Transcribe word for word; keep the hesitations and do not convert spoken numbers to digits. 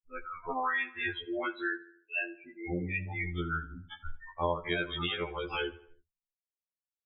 the crazy as a wizard, and people can use it. Oh, yeah, we need a wizard.